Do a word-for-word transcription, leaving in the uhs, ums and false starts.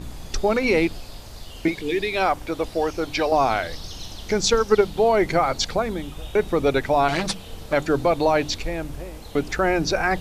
twenty-eight week leading up to the fourth of July. Conservative boycotts claiming credit for the declines after Bud Light's campaign with trans activists